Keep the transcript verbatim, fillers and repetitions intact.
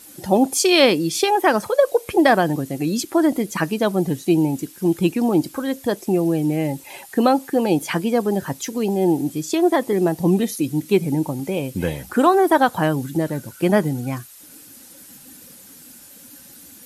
덩치에 이 시행사가 손에 꼽힌다라는 거잖아요. 그러니까 이십 퍼센트 자기 자본 될 수 있는 이제 그 대규모 이제 프로젝트 같은 경우에는 그만큼의 자기 자본을 갖추고 있는 이제 시행사들만 덤빌 수 있게 되는 건데 네. 그런 회사가 과연 우리나라에 몇 개나 되느냐?